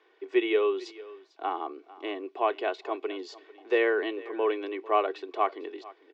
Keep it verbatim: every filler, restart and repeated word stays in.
videos um, and podcast companies there and promoting the new products and talking to these